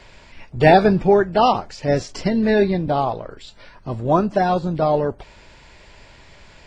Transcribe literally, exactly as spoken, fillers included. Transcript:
Davenport Docks has ten million dollars of one thousand dollars